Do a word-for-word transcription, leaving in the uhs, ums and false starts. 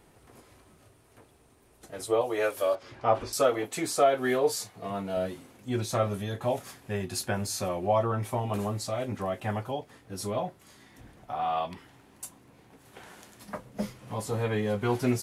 as well. We have uh, off the side, we have two side reels on uh, either side of the vehicle. They dispense uh, water and foam on one side and dry chemical as well. Um, also have a uh, built-in